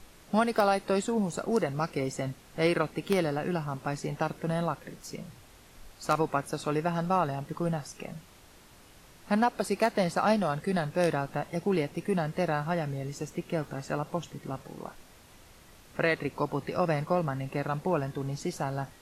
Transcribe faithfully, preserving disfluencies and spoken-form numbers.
Monika laittoi suuhunsa uuden makeisen ja irrotti kielellä ylähampaisiin tarttuneen lakritsiin. Savupatsas oli vähän vaaleampi kuin äsken. Hän nappasi käteensä ainoan kynän pöydältä ja kuljetti kynän terää hajamielisesti keltaisella postitlapulla. Fredrik koputti oveen kolmannen kerran puolen tunnin sisällä